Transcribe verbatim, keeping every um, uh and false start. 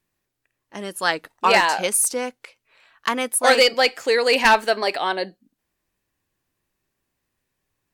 And it's, like, yeah. artistic. And it's, like... Or they'd, like, clearly have them, like, on a